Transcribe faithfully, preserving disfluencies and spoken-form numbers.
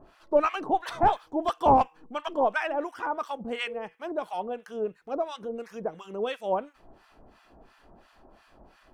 ตัวนั้นมันครบแล้วกูประกอบมันประกอบได้แล้วลูกค้ามาคอมเพลนไงแม่งจะขอเงินคืนมันต้องเอาเงินคืนจากมึงนะเว้ยฝน